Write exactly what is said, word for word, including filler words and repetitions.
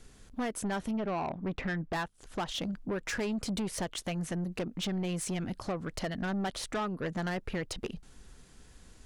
"Why, it's nothing at all," returned Beth, flushing. "We're trained to do such things in the g- gymnasium at Cloverton, and I'm much stronger than I appear to be."